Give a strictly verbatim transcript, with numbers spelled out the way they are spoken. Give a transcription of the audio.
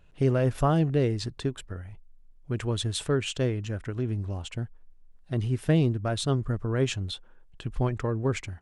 He lay five days at Tewkesbury, which was his first stage after leaving Gloucester, and he feigned by some preparations to point toward Worcester.